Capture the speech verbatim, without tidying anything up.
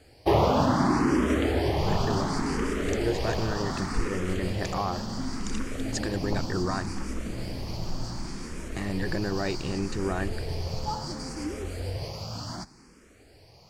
This button on your computer, and you're going to hit R. It's going to bring up your run. And you're going to write in to run.